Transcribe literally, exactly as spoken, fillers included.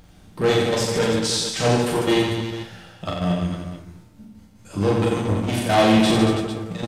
great health trends, trouble-free, um, a little bit more beef value to it.